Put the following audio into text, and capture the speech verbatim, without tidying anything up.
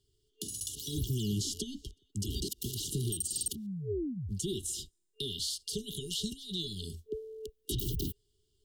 Elke stap de beste hits. Dit is Truckers Radio.